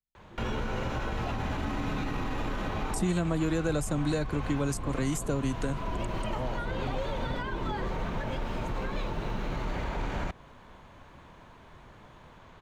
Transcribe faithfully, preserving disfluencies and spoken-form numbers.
Sí, la mayoría de la asamblea creo que igual es correísta ahorita.